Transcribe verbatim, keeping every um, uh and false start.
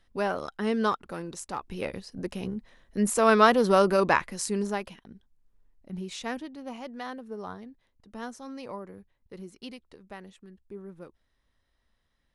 "Well, I am not going to stop here," said the king, "and so I might as well go back as soon as I can." And he shouted to the head man of the line to pass on the order that his edict of banishment be revoked.